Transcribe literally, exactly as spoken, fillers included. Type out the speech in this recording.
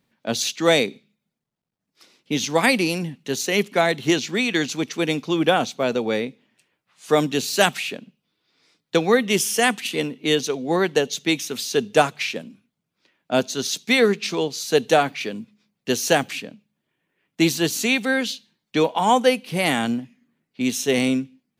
astray. He's writing to safeguard his readers, which would include us, by the way, from deception. The word deception is a word that speaks of seduction. Uh, it's a spiritual seduction, deception. These deceivers do all they can, he's saying,